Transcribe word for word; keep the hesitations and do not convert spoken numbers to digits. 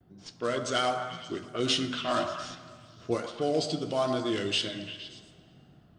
and spreads out with ocean currents. What falls to the bottom of the ocean